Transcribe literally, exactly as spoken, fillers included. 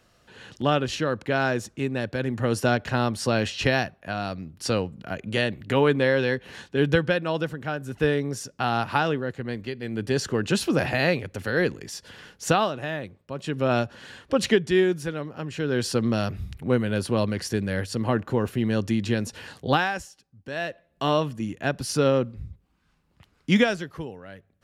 A lot of sharp guys in that betting pros dot com slash chat. Um, so uh, again, go in there. They're, they're, they're betting all different kinds of things. Uh, highly recommend getting in the Discord just for the hang at the very least. Solid hang. Bunch of, uh, bunch of good dudes. And I'm, I'm sure there's some uh, women as well mixed in there. Some hardcore female D-gens. Last bet of the episode. You guys are cool, right?